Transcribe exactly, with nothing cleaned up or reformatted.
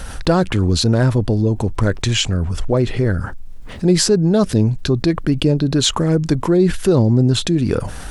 Doctor was an affable local practitioner with white hair, and he said nothing till Dick began to describe the gray film in the studio.